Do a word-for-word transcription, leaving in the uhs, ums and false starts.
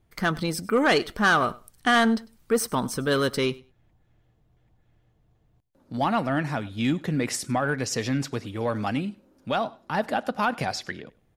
company's great power and responsibility. Want to learn how you can make smarter decisions with your money? Well, I've got the podcast for you.